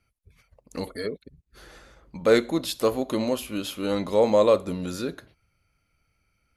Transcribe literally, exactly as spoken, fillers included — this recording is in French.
Ok. Bah écoute, je t'avoue que moi je suis, je suis un grand malade de musique.